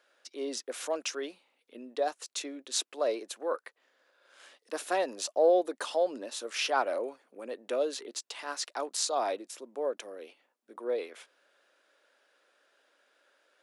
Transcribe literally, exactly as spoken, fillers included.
is effrontery in death to display its work. It offends all the calmness of shadow when it does its task outside its laboratory, the grave.